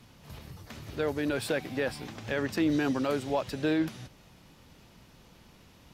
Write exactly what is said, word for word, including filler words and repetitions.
There will be no second guessing. Every team member knows what to do.